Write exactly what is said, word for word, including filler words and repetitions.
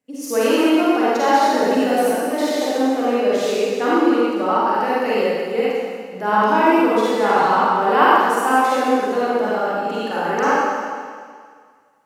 स्वयमेव पञ्चाशदधिक सप्तदशशततमे वर्षे तं मिलित्वा अतर्कयत् यत् दाभाडे वंशजाः बलात् हस्ताक्षरं कृतवन्तः इति कारणात्